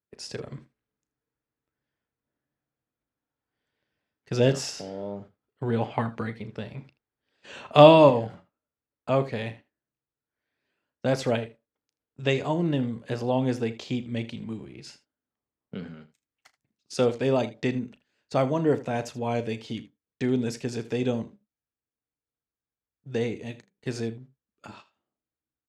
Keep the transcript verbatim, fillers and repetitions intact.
It's to him. Because that's a real heartbreaking thing. Oh, yeah. Okay. That's right. They own him as long as they keep making movies. Mm-hmm. So if they like didn't, so I wonder if that's why they keep doing this. Because if they don't, they because it. Uh,